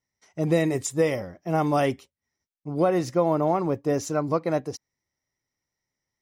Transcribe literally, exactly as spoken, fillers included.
and then it's there. And I'm like, what is going on with this? And I'm looking at this.